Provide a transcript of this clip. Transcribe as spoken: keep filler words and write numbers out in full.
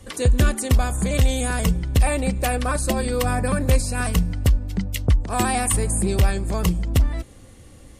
Take nothing but feeling high. Anytime I saw you, I don't shine. Oh, yeah, sexy wine for me.